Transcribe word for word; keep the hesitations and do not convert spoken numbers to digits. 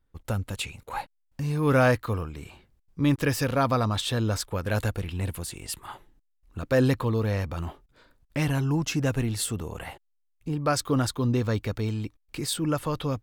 ottantacinque. E ora eccolo lì, mentre serrava la mascella squadrata per il nervosismo. La pelle colore ebano era lucida per il sudore. Il basco nascondeva i capelli che sulla foto